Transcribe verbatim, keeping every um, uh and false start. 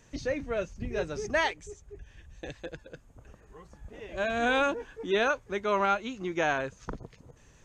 Shave for us. You guys are snacks. Roasted pig. Uh, yep, they go around eating you guys.